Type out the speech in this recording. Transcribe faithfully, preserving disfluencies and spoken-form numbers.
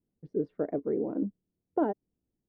versus for everyone. But